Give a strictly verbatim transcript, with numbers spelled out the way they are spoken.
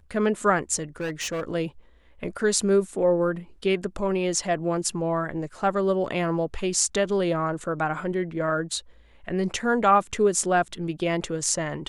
"Come in front," said Griggs shortly, and Chris moved forward, gave the pony his head once more, and the clever little animal paced steadily on for about a hundred yards, and then turned off to its left and began to ascend.